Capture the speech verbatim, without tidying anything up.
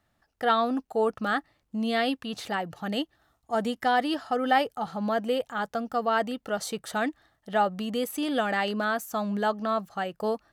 crown कोर्टमा न्यायपीठलाई भने, अधिकारीहरूलाई अहमदले आतङ्कवादी प्रशिक्षण र विदेशी लडाइँमा संलग्न भएको